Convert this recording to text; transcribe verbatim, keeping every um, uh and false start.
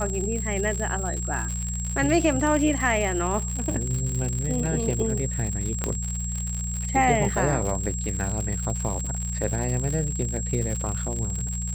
พอกินที่ไทยน่าจะอร่อยกว่า มันไม่เค็มเท่าที่ไทยอะเนาะ มันไม่น่าเค็มเท่าที่ไทยนะญี่ปุ่น จใช่ริงๆผมก็ค่ะ อยากลองไปกินนะราเมงข้อสอบอะเสียดายยังไม่ได้ไปกินสักทีเลยตอนเข้าเมืองอะ